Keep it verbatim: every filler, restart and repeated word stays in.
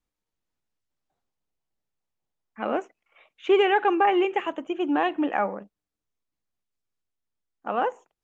خلاص. شيل الرقم بقى اللي انت حطيتيه في دماغك من الاول. خلاص.